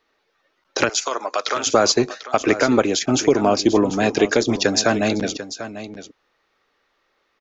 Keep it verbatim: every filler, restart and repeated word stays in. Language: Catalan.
Transforma patrons base aplicant variacions formals i volumètriques mitjançant eines.